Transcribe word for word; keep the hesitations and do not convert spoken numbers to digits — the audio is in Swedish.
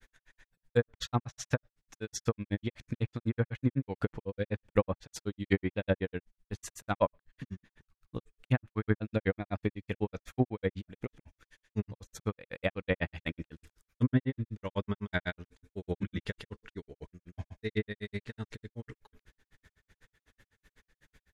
På samma sätt som Jack Nicholson gör New Yorker på ett bra sätt, så gör vi det här precis samma sak. Mm. Och igen får vi väl nöja med att vi tycker båda två är jävligt bra. Mm. Och så är det helt enkelt. De är bra med med två olika kategorier. Det är ganska kort.